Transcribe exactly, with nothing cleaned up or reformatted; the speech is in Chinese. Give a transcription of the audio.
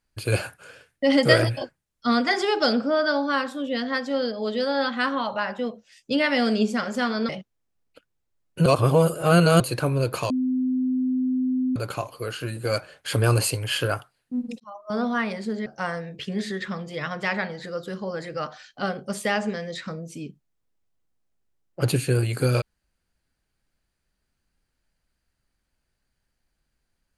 是，对，但是对，嗯，但其实本科的话，数学它就我觉得还好吧，就应该没有你想象的那么。然后安安吉他们的考的考核是一个什么样的形式啊？嗯，考核的话也是这嗯平时成绩，然后加上你这个最后的这个嗯 assessment 的成绩。啊，就是有一个